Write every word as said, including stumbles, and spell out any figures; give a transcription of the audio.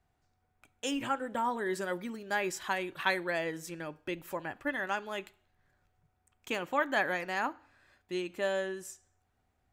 eight hundred dollars and a really nice high high res, you know, big format printer. And I'm like, can't afford that right now because